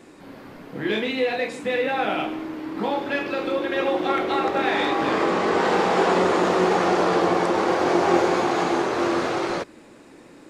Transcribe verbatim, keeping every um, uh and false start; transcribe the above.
Le mille à l'extérieur complète le tour numéro un en tête.